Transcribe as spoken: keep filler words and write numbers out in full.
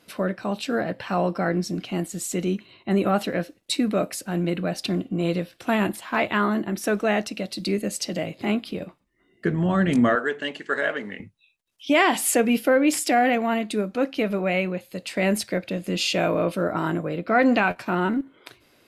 horticulture at Powell Gardens in Kansas City and the author of two books on Midwestern native plants. Hi, Alan. I'm so glad to get to do this today. Thank you. Good morning, Margaret. Thank you for having me. Yes. So before we start, I want to do a book giveaway with the transcript of this show over on a way to garden dot com.